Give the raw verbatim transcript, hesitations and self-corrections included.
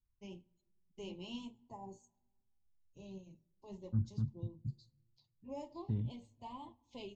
de, de ventas, eh, pues de muchos Ujú. productos. Luego Sí, está Facebook.